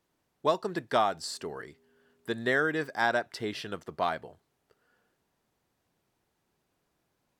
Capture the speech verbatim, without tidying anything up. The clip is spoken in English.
Welcome to God's Story, the narrative adaptation of the Bible.